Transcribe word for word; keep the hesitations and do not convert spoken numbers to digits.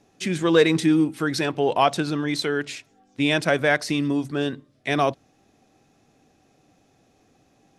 issues relating to, for example, autism research, the anti-vaccine movement, and